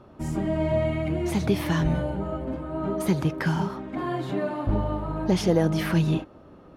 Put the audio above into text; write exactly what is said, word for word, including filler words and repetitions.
Celle des femmes, celle des corps, la chaleur du foyer.